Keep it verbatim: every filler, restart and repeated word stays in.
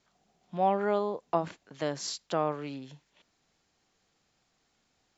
Moral of the story